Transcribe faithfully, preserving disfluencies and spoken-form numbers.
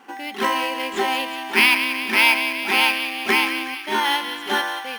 Good day, they say, quack, quack, quack, quack. That's what they